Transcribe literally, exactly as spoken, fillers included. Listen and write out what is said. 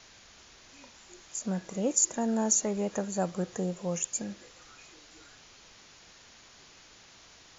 смотреть страна советов забытые вожди